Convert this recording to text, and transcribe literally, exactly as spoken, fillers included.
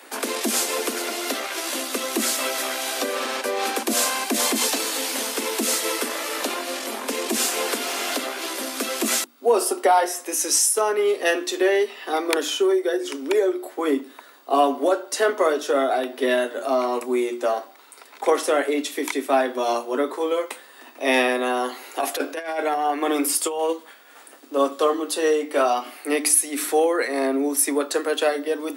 What's up guys, this is Sunny and today I'm gonna show you guys real quick uh, what temperature I get uh, with uh, Corsair H fifty-five uh, water cooler, and uh, after that uh, I'm gonna install the Thermaltake uh, X C four and we'll see what temperature I get with